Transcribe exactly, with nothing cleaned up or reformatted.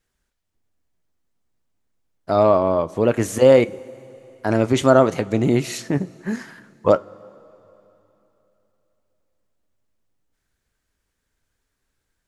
اه اه، فبقولك ازاي انا مفيش مره ما بتحبنيش. و-